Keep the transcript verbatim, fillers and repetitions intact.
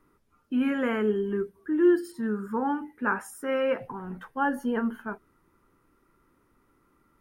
Il est le plus souvent placé en troisième favori.